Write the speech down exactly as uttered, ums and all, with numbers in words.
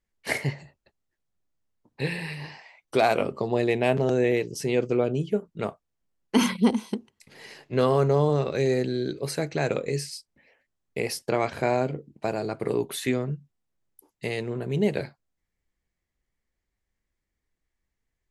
Claro, como el enano del Señor de los Anillos. No, no, no. El, o sea, claro, es, es trabajar para la producción en una minera.